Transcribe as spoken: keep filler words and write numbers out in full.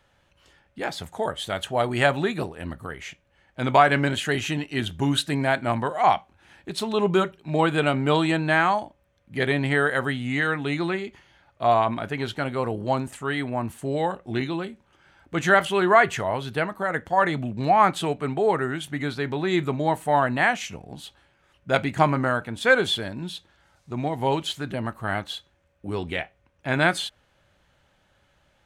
Yes, of course. That's why we have legal immigration. And the Biden administration is boosting that number up. It's a little bit more than a million now get in here every year legally. Um, I think it's going to go to one three one four legally. But you're absolutely right, Charles. The Democratic Party wants open borders because they believe the more foreign nationals that become American citizens, the more votes the Democrats will get. And that's